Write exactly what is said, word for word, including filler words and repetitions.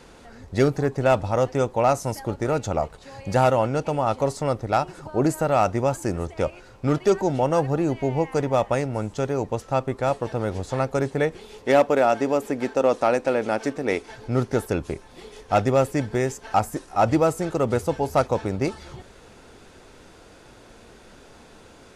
ଯେଉଁଥିରେ ଥିଲା ଭାରତୀୟ କଳା ସଂସ୍କୃତିର ଝଲକ ଯାହାର ଅନ୍ୟତମ ଆକର୍ଷଣ ଥିଲା ଓଡ଼ିଶାର ଆଦିବାସୀ ନୃତ୍ୟ ନୃତ୍ୟକୁ ମନଭରି ଉପଭୋଗ କରିବା ପାଇଁ ମଞ୍ଚରେ ଉପସ୍ଥାପିକା ପ୍ରଥମେ ଘୋଷଣା କରିଥିଲେ ଏହାପରେ ଆଦିବାସୀ ଗୀତର ତାଳେ ତାଳେ ନାଚିଥିଲେ ନୃତ୍ୟଶିଳ୍ପୀ ଆଦିବାସୀ ବେଶ ଆଦିବାସୀଙ୍କର ବେଶ ପୋଷାକ ପିନ୍ଧି